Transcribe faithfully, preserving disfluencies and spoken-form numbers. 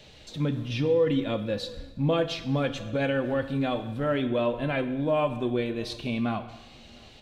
majority of this. Much, much better, working out very well, and I love the way this came out.